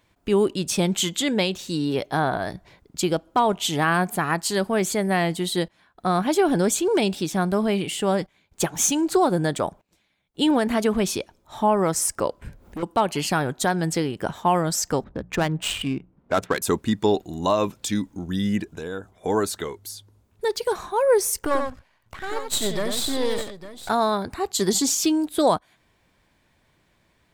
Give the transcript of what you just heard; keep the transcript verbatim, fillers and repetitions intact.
比如以前纸质媒体呃，这个报纸啊杂志，或者现在就是呃，还是有很多新媒体上都会说讲星座的那种，英文它就会写 horoscope， 比如报纸上有专门这个一个 horoscope 的专区。 That's right, so people love to read their horoscopes. 那这个 horoscope 它指的是呃，它指的是星座。